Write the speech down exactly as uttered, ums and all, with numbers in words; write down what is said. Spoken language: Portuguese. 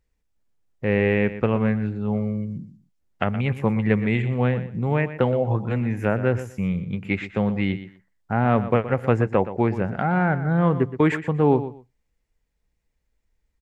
É, pelo menos um. A minha família mesmo é, não é tão organizada assim, em questão de, ah, bora fazer tal coisa. Ah, não, depois quando